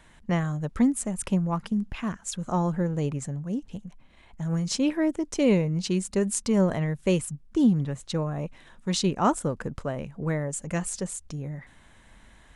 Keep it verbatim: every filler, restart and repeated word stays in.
Now the princess came walking past with all her ladies in waiting, and when she heard the tune she stood still and her face beamed with joy, for she also could play Where's Augustus Dear.